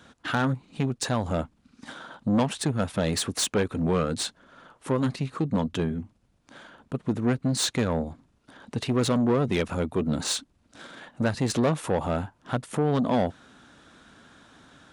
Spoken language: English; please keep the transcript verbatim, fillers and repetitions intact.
how he would tell her, not to her face with spoken words, for that he could not do, but with written skill, that he was unworthy of her goodness, that his love for her had fallen off,